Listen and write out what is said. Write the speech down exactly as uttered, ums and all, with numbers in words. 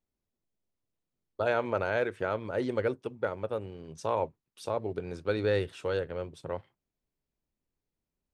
لا يا عم، انا عارف يا عم، اي مجال طبي عامه صعب صعب، وبالنسبه لي بايخ شويه كمان بصراحه.